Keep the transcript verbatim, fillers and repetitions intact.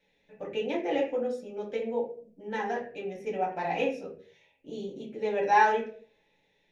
porque en el teléfono sí no tengo nada que me sirva para eso. Y, y de verdad,